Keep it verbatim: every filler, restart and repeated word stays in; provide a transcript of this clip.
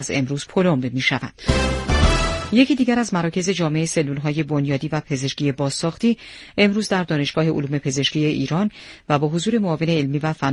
از امروز پلمب می شود. یکی دیگر از مراکز جامع سلولهای بنیادی و پزشکی بازساختی امروز در دانشگاه علوم پزشکی ایران و با حضور معاون علمی و فن